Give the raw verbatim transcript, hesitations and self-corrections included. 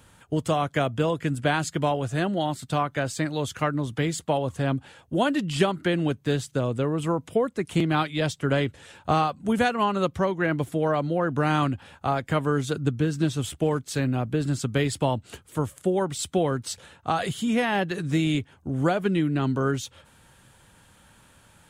We'll talk uh, Billikens basketball with him. We'll also talk uh, Saint Louis Cardinals baseball with him. Wanted to jump in with this, though. There was a report that came out yesterday. Uh, we've had him on in the program before. Uh, Maury Brown uh, covers the business of sports and uh, business of baseball for Forbes Sports. Uh, he had the revenue numbers